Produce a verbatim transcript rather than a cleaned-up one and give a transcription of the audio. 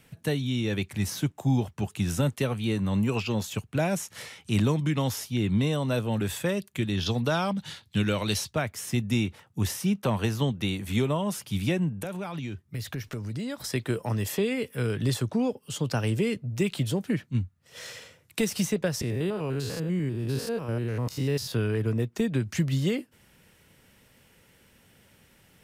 batailler avec les secours pour qu'ils interviennent en urgence sur place et l'ambulancier met en avant le fait que les gendarmes ne leur laissent pas accéder au site en raison des violences qui viennent d'avoir lieu. Mais ce que je peux vous dire, c'est qu'en effet, euh, les secours sont arrivés dès qu'ils ont pu. Mmh. Qu'est-ce qui s'est passé? D'ailleurs, j'ai eu la gentillesse et l'honnêteté de publier